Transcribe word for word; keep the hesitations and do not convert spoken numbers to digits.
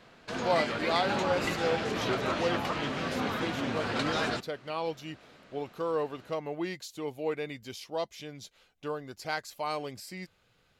But the I R S said the shift away from the use of facial recognition technology will occur over the coming weeks to avoid any disruptions during the tax filing season.